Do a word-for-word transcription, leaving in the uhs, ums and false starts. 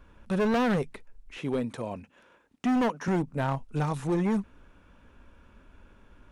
"But Alaric," she went on, "do not droop now, love, will you?